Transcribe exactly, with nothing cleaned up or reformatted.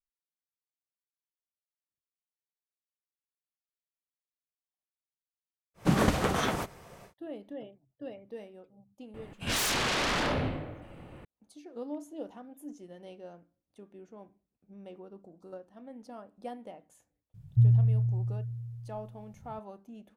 对对对对，有订阅制。其实俄罗斯有他们自己的那个，就比如说美国的谷歌，他们叫 Yandex，就他们有谷歌交通 travel 地图，